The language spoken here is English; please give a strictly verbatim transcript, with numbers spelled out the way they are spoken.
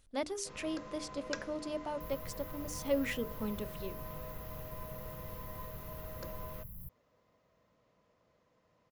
Let us treat this difficulty about Dexter from a social point of view.